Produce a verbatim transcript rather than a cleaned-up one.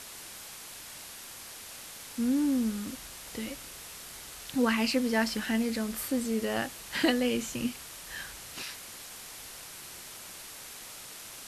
嗯，对，我还是比较喜欢那种刺激的类型。